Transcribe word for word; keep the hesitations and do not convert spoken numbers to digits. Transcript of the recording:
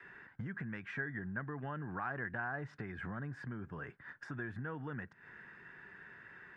you can make sure your number one ride or die stays running smoothly, so there's no limit